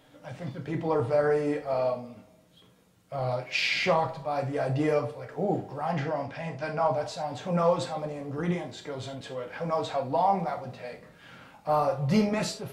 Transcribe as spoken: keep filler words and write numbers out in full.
I think that people are very um, uh, shocked by the idea of like, ooh, grind your own paint. Then no, that sounds, who knows how many ingredients goes into it? Who knows how long that would take? Uh, demystify